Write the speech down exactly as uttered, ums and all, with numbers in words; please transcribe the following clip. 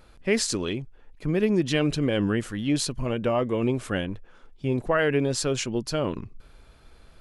Hastily committing the gem to memory for use upon a dog-owning friend, he inquired in a sociable tone,